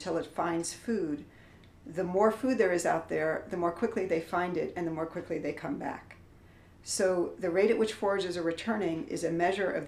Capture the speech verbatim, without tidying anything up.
till it finds food. The more food there is out there, the more quickly they find it and the more quickly they come back. So the rate at which foragers are returning is a measure of